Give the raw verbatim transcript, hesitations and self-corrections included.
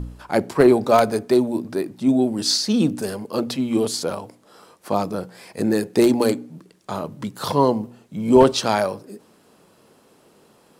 I pray, oh God, that they will, that you will receive them unto yourself, Father, and that they might uh, become your child